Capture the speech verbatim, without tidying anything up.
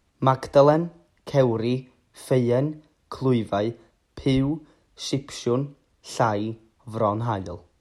Magdalen, Cewri, Ffeuen, Clwyfau, Pyw, Sipsiwn, Llai, Fronhaul.